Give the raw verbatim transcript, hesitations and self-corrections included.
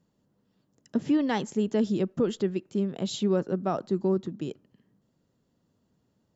a few nights later he approached the victim as she was about to go to bed